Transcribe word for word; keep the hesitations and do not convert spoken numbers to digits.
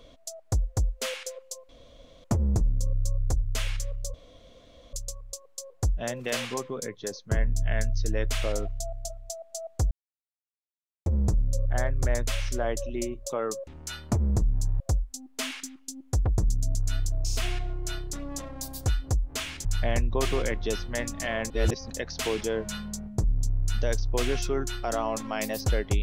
And then go to adjustment and select curve and make slightly curved. And go to adjustment and realistic exposure. The exposure should around minus thirty.